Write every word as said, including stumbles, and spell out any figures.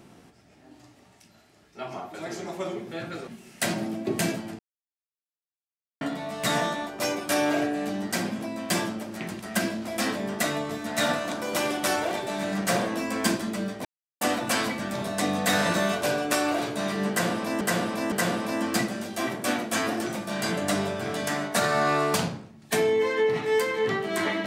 Nochmal. Sagst du noch versuchen? Ja, versuchen.